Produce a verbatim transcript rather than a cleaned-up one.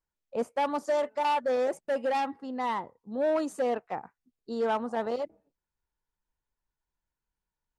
Estamos cerca de este gran final, muy cerca. Y vamos a ver.